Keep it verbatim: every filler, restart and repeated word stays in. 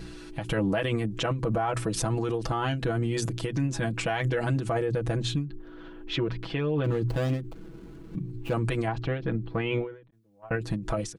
After letting it jump about for some little time to amuse the kittens and attract their undivided attention, she would kill and return it, jumping after it and playing with it in the water to entice it.